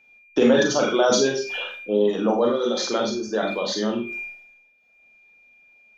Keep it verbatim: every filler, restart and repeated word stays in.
te metes a clases, eh, lo bueno de las clases de actuación